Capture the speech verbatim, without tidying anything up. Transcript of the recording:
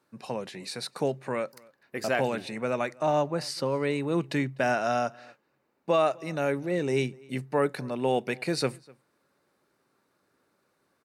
apologies, just corporate exactly. apology, where they're like, oh, we're sorry, we'll do better. But, you know, really, you've broken the law because of